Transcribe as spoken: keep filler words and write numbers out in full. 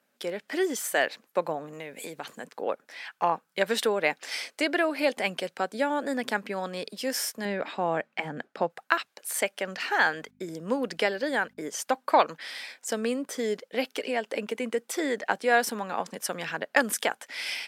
priser på gång nu i Vattnet går. Ja, jag förstår det. Det beror helt enkelt på att jag, Nina Campioni, just nu har en pop-up second hand i Modgallerian i Stockholm. Så min tid räcker helt enkelt inte tid att göra så många avsnitt som jag hade önskat.